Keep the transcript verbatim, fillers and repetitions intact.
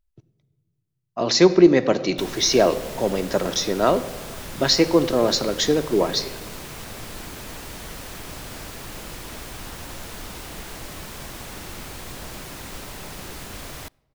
El seu primer partit oficial com a internacional va ser contra la selecció de Croàcia.